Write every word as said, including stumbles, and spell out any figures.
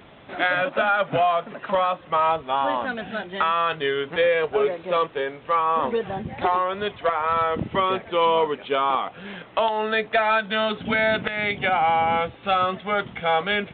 As I walked across my lawn, I knew there was something wrong. Car in the drive, front door ajar. Only God knows where they are. Sounds were coming